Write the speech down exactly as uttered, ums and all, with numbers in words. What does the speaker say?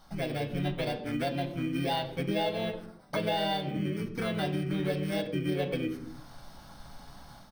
Federación para atendernos un día feriado. Hola, ministro, Manu, buenos días,